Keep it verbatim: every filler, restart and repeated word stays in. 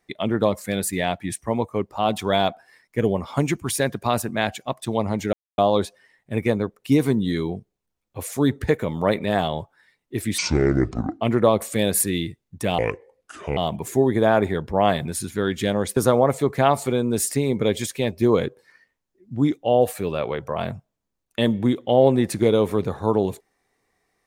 the Underdog Fantasy app. Use promo code PODSWRAP. Get a one hundred percent deposit match up to one hundred dollars. And again, they're giving you a free pick'em right now if you sign up at underdog fantasy dot com. Before we get out of here, Brian, this is very generous because I want to feel confident in this team, but I just can't do it. We all feel that way, Brian. And we all need to get over the hurdle of